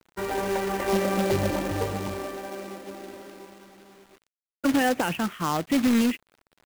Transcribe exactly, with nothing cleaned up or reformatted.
朋友早上好，最近您